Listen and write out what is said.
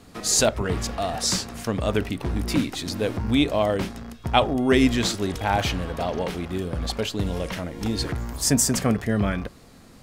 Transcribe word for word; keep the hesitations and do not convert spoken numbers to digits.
separates us from other people who teach, is that we are outrageously passionate about what we do, and especially in electronic music. Since since coming to Pyramind,